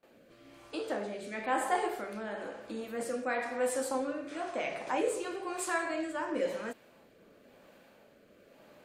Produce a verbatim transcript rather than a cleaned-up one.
Então, gente, minha casa tá reformando e vai ser um quarto que vai ser só uma biblioteca. Aí sim eu vou começar a organizar mesmo, né?